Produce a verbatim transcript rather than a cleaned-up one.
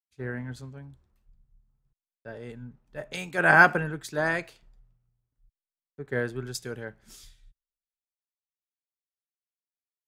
clearing or something. That ain't that ain't gonna happen, it looks like. Who cares? We'll just do it here.